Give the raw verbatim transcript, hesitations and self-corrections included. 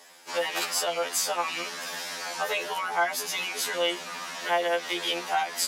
Then, so it's, um, I think Laura Harris's innings really made a big impact.